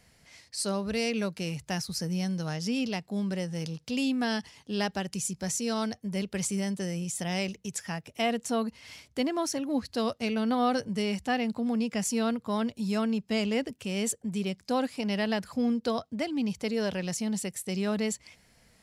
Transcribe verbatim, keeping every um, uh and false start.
sobre lo que está sucediendo allí, la cumbre del clima, la participación del presidente de Israel, Yitzhak Herzog. Tenemos el gusto, el honor de estar en comunicación con Yoni Peled, que es director general adjunto del Ministerio de Relaciones Exteriores